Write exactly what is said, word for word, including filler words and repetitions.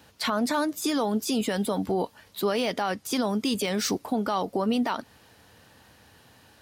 长昌基隆竞选总部昨也到基隆地检署控告国民党